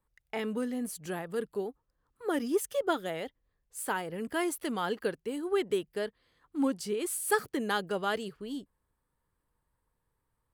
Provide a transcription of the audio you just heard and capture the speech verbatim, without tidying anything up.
Ambulance driver को मरीज के बगैर सायरन का इस्तेमाल करते हुए देखकर मुझे सख्त नागवारी हुई।